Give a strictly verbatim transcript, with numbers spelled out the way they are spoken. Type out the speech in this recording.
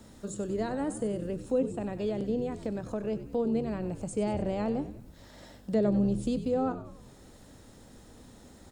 Consolidadas, se refuerzan aquellas líneas que mejor responden a las necesidades reales de los municipios